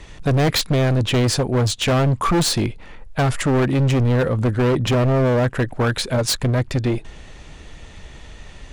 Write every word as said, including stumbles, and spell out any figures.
The next man adjacent was John Crucy, afterward engineer of the great General Electric Works at Schenectady.